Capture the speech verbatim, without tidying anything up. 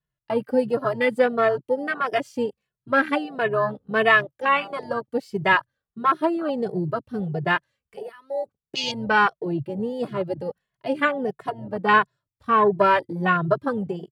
ꯑꯩꯈꯣꯏꯒꯤ ꯍꯣꯠꯅꯖꯃꯜ ꯄꯨꯝꯅꯃꯛ ꯑꯁꯤ ꯃꯍꯩ ꯃꯔꯣꯡ ꯃꯔꯥꯡ ꯀꯥꯏꯅ ꯂꯣꯛꯄꯁꯤꯗ ꯃꯍꯩ ꯑꯣꯏꯅ ꯎꯕ ꯐꯪꯕꯗ ꯀꯌꯥꯃꯨꯛ ꯄꯦꯟꯕ ꯑꯣꯏꯒꯅꯤ ꯍꯥꯏꯕꯗꯨ ꯑꯩꯍꯥꯛꯅ ꯈꯟꯕꯗ ꯐꯥꯎꯕ ꯂꯥꯝꯕ ꯐꯪꯗꯦ ꯫